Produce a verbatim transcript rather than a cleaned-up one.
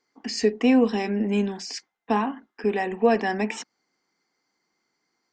Ce théorème n'énonce pas que la loi d'un maximum